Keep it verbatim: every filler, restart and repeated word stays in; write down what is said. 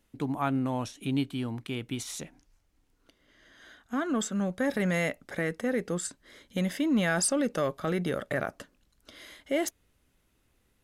tum annos initium cepisse. Annus nu perime praeteritus in finia solito calidior erat. Est